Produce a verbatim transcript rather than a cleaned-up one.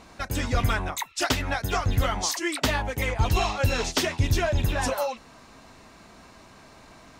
To your manner, chatting that done grammar. Street navigator, bottomless, check your journey planner.